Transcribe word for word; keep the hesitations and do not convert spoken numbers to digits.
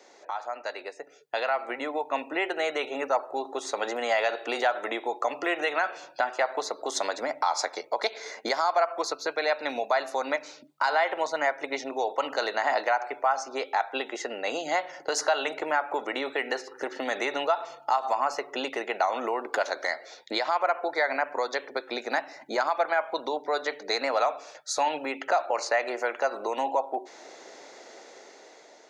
आसान तरीके से। अगर आप वीडियो को कंप्लीट नहीं देखेंगे तो आपको कुछ समझ में नहीं आएगा, तो प्लीज आप वीडियो को कंप्लीट देखना ताकि आपको सब कुछ समझ में आ सके। ओके, यहाँ पर आपको सबसे पहले अपने मोबाइल फोन में अलाइट मोशन एप्लीकेशन को ओपन कर लेना है। अगर आपके पास ये एप्लीकेशन नहीं है तो इसका लिंक मैं आपको वीडियो के डिस्क्रिप्शन में दे दूंगा, आप वहां से क्लिक करके डाउनलोड कर सकते हैं। यहाँ पर आपको क्या करना है, प्रोजेक्ट पे क्लिक करना है। यहाँ पर मैं आपको दो प्रोजेक्ट देने वाला हूँ, सॉन्ग बीट का और सैग इफेक्ट का, तो दोनों को आपको